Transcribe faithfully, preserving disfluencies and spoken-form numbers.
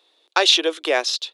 I should have guessed.